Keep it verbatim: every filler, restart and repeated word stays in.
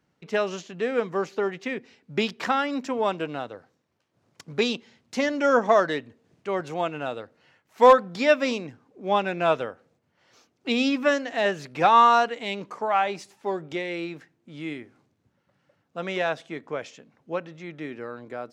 He tells us to do in verse thirty-two. Be kind to one another. Be tender-hearted towards one another. Forgiving one another. Even as God in Christ forgave you. Let me ask you a question. What did you do to earn God's